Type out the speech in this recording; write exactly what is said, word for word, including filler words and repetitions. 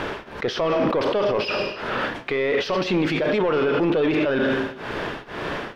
que son costosos, que son significativos desde el punto de vista del